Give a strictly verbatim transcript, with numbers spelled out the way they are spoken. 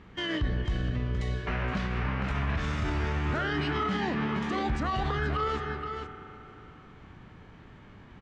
Hey, you! Don't tell me!